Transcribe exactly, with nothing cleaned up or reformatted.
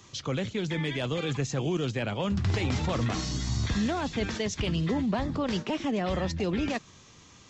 Los colegios de mediadores de seguros de Aragón te informan. No aceptes que ningún banco ni caja de ahorros te obligue a